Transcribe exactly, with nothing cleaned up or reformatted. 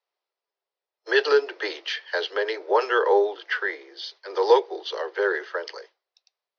Midland Beach has many wonder-old trees, and the locals are very friendly.